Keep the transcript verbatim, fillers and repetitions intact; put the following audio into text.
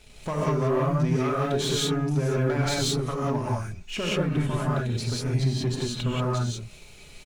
Farther on, the eye assumed their massive outline, sharply defined against the hazy distance horizon.